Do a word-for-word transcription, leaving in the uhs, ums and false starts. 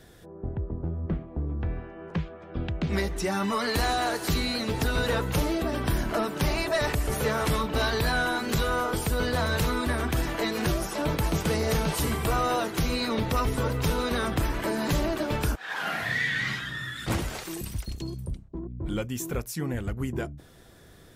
Mettiamo la cintura, baby, oh baby, stiamo ballando sulla luna e non so, spero ci porti un po' fortuna. La distrazione alla guida